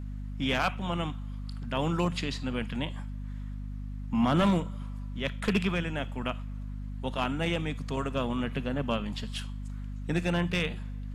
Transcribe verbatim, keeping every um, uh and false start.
ఈ యాప్ మనం డౌన్లోడ్ చేసిన వెంటనే మనము ఎక్కడికి వెళ్ళినా కూడా ఒక అన్నయ్య మీకు తోడుగా ఉన్నట్టుగానే భావించవచ్చు. ఎందుకనంటే